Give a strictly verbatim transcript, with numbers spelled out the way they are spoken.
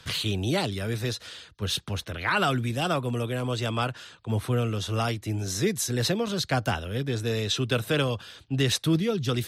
genial y a veces pues postergada, olvidada o como lo queramos llamar, como fueron los Lightning Seeds. Les hemos rescatado ¿eh? desde su tercero de estudio, el Jolly